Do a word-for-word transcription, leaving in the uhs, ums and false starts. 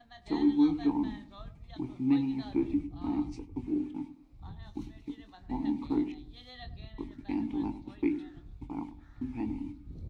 So we moved on with many a footy glance at the water, with one approach, but began to lap the feet of our companion.